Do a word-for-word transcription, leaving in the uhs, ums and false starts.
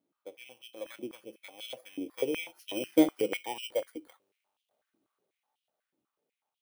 Tenemos diplomáticos españoles en Nigeria, Suiza y República Checa.